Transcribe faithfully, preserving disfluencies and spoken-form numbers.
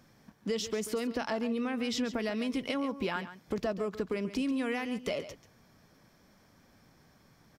Dhe shpresojmë të arrijmë një marrëveshje me Parlamentin Evropian për ta bërë këtë premtim një realitet.